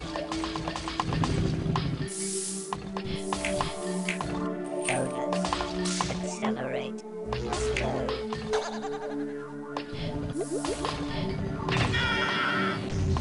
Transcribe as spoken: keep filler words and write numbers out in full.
Accelerate. Slow.